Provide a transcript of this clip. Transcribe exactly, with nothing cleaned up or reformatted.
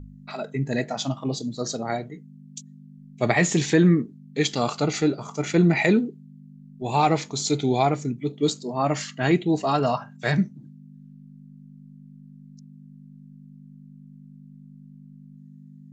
حلقتين ثلاثه عشان اخلص المسلسل والحاجات دي. فبحس الفيلم قشطه، اختار فيلم اختار فيلم حلو وهعرف قصته وهعرف البلوت تويست وهعرف نهايته في قعده واحده، فاهم؟